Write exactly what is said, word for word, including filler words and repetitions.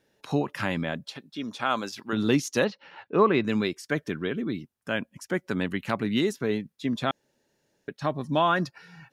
report came out. Ch- Jim Chalmers released it earlier than we expected, really. We don't expect them every couple of years, but Jim Chalmers at top of mind.